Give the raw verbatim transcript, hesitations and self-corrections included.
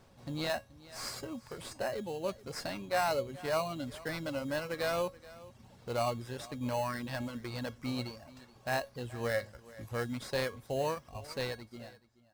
and yet super stable. Look, the same guy that was yelling and screaming a minute ago, the dog's just ignoring him and being obedient. That is rare. You've heard me say it before, I'll say it again.